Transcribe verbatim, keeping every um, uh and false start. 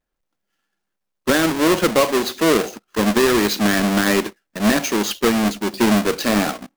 Groundwater bubbles forth from various man-made and natural springs within the town.